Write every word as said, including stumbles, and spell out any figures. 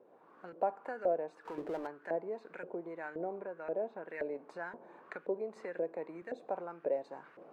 El pacte d'hores complementàries recollirà el nombre d'hores a realitzar que puguin ser requerides per l'empresa.